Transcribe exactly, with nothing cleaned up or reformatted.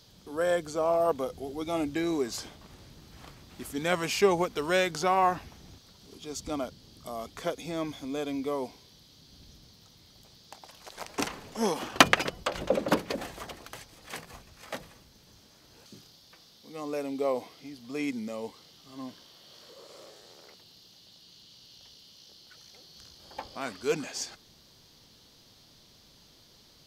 regs are, but what we're gonna do is, if you're never sure what the regs are, we're just gonna uh, cut him and let him go. Oh. We're gonna let him go. He's bleeding though. I don't. My goodness.